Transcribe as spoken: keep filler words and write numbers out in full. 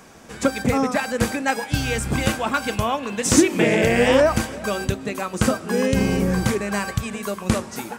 저기 패배자들은 어. 끝나고 이에스피엔과 함께 먹는데 심해. 넌 늑대가 무섭니? 그래 나는 일이 더 무섭지.